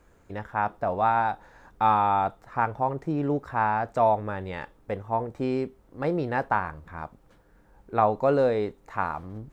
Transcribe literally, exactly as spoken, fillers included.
นะครับแต่ว่าทางห้องที่ลูกค้าจองมาเนี่ยเป็นห้องที่ไม่มีหน้าต่างครับเราก็เลยถาม